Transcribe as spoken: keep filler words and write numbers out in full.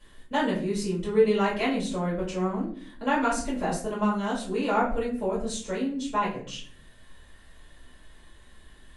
None of you seem to really like any story but your own, and I must confess that among us we are putting forth a strange baggage.